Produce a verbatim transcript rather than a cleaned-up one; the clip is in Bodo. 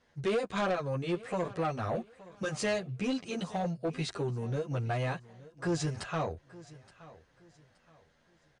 बे भारा न'नि फ्ल'र प्लानाव मोनसे बिल्ट इन हम अफिसखौ नुनो मोननाया गोजोनथाव।